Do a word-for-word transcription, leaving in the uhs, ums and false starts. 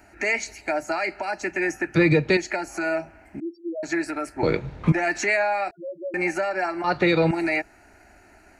Ca să ai pace, trebuie să te pregătești ca să descurajezi războiul. De aceea, modernizarea armatei române